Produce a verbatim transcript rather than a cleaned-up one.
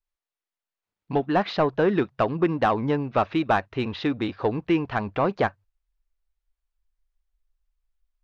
Một lát sau tới lượt tổng binh đạo nhân và phi bạc thiền sư bị Khổng Tiên Thần trói chặt.